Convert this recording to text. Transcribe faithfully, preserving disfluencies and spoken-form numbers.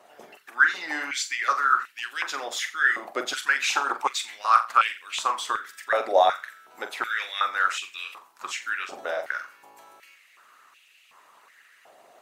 reuse the other, the original screw, but just make sure to put some Loctite or some sort of thread lock material on there so the, the screw doesn't back out.